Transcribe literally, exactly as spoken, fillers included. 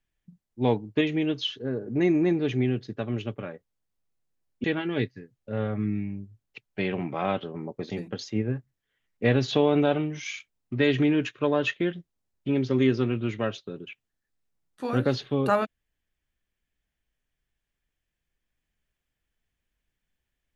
Logo, dois minutos, eh, nem, nem dois minutos e estávamos na praia. Chega à noite, ahm, tipo, para ir a um bar, uma coisa Sim. parecida, era só andarmos dez minutos para o lado esquerdo, tínhamos ali a zona dos bares todos. Por Pois, acaso foi, estava